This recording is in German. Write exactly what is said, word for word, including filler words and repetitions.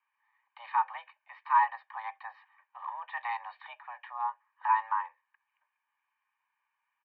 Die Fabrik ist Teil des Projektes Route der Industriekultur Rhein-Main.